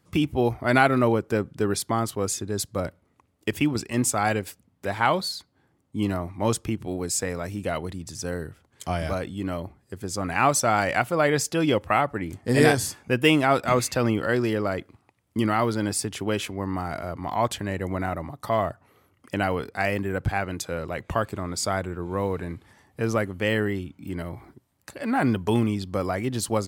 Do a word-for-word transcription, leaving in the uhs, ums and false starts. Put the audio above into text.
people, and I don't know what the, the response was to this, but if he was inside of the house, you know, most people would say like he got what he deserved. Oh, yeah. But, you know, if it's on the outside, I feel like it's still your property. It and is. I, the thing I, I was telling you earlier, like, you know, I was in a situation where my uh, my alternator went out on my car, and I was I ended up having to like park it on the side of the road, and it was like very, you know, not in the boonies, but like it just wasn't